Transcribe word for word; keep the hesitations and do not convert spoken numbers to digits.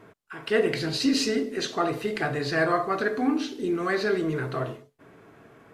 Aquest exercici es qualifica de zero a quatre punts i no és eliminatori.